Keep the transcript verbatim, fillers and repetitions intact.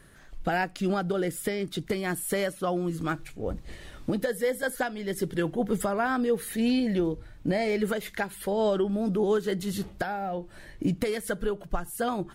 para que um adolescente tenha acesso a um smartphone. Muitas vezes as famílias se preocupam e falam, ah, meu filho, né, ele vai ficar fora, o mundo hoje é digital, e tem essa preocupação,